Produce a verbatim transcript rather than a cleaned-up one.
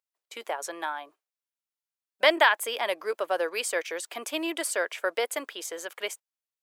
two thousand nine. Bendazzi and a group of other researchers continued to search for bits and pieces of crystal.